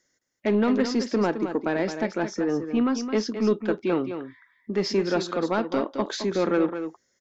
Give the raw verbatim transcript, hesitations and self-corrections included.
El nombre sistemático para esta clase de enzimas es glutatión, deshidroascorbato oxidorreductasa.